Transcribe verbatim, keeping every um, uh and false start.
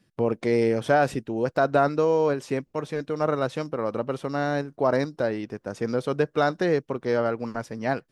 Porque, o sea, si tú estás dando el cien por ciento de una relación, pero la otra persona el cuarenta por ciento y te está haciendo esos desplantes, es porque hay alguna señal.